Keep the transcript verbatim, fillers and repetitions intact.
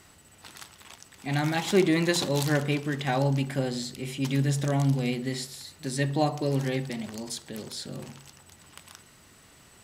And I'm actually doing this over a paper towel because if you do this the wrong way, this the Ziploc will rip and it will spill, so